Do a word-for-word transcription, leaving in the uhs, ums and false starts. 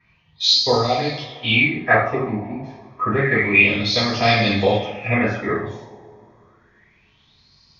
Sporadic heat activity peaks predictably in the summertime in both hemispheres.